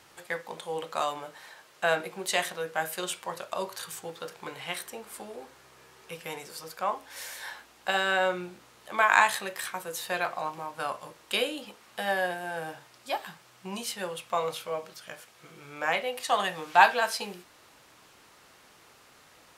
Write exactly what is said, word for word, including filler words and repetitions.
een keer op controle komen. Um, ik moet zeggen dat ik bij veel sporten ook het gevoel heb dat ik mijn hechting voel. Ik weet niet of dat kan. Um, maar eigenlijk gaat het verder allemaal wel oké. Okay. Uh, ja, niet zo heel spannend voor wat betreft mij, denk ik. Ik zal nog even mijn buik laten zien.